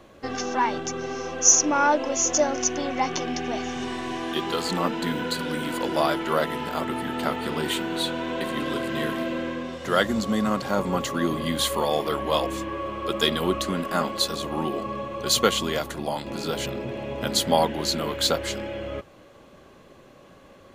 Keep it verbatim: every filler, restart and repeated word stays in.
and fright. Smaug was still to be reckoned with. It does not do to leave a live dragon out of your calculations if you live near him. Dragons may not have much real use for all their wealth, but they know it to an ounce as a rule, especially after long possession, and Smaug was no exception.